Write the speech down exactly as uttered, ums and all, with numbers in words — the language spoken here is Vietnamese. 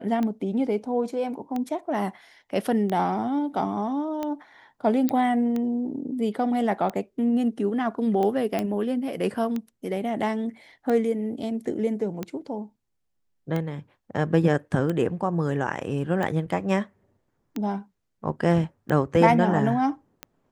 ra một tí như thế thôi, chứ em cũng không chắc là cái phần đó có có liên quan gì không, hay là có cái nghiên cứu nào công bố về cái mối liên hệ đấy không, thì đấy là đang hơi liên em tự liên tưởng một chút thôi. Đây này, à, bây giờ thử điểm qua mười loại rối loạn nhân cách nhé. Vâng. Ok, đầu ba tiên đó nhóm đúng là không?